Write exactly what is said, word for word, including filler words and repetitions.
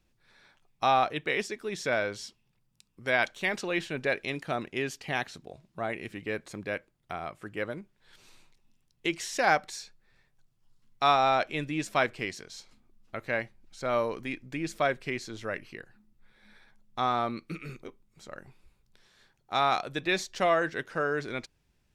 Uh, it basically says that cancellation of debt income is taxable, right, if you get some debt uh, forgiven, except uh, in these five cases, okay? So the, these five cases right here. Um, oops, sorry. Uh, the discharge occurs in a